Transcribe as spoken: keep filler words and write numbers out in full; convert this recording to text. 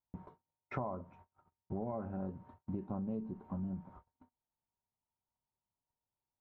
Charge: warhead detonated on impact.